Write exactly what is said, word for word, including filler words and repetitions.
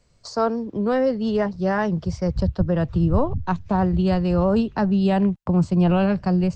Son nueve días ya en que se ha hecho este operativo. Hasta el día de hoy habían, como señaló la alcaldesa,